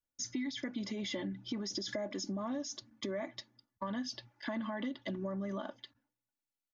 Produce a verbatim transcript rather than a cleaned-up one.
His fierce reputation, he was described as modest, direct, honest, kind-hearted, and warmly loved.